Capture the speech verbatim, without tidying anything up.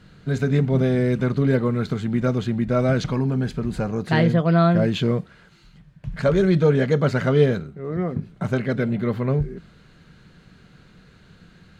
En este tiempo de tertulia con nuestros invitados e invitadas, Escolume Mesperuza Roche. Caixo, Gonón. Caixo. Javier Vitoria, ¿qué pasa, Javier? Gonón. Acércate al micrófono.